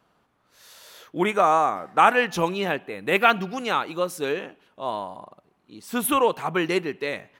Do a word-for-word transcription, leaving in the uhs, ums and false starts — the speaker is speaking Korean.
우리가 나를 정의할 때 내가 누구냐 이것을 어, 스스로 답을 내릴 때